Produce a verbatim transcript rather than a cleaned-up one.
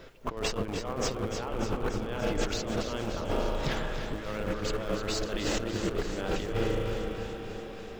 Of course, I've been constantly out of the book of Matthew for some time now. We are in a verse by verse study through the book of Matthew.